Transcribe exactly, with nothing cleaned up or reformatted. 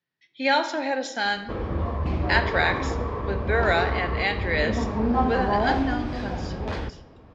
He also had a son, Atrax, with Bura and Andreas, with an unknown consort.